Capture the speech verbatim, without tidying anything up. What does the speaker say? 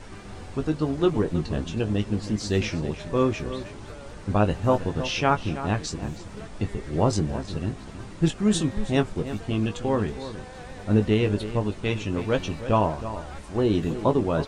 with the deliberate intention of making sensational exposures. And by the help of a shocking accident, if it was an accident, his gruesome pamphlet became notorious. On the day of its publication, a wretched dog, flayed and otherwise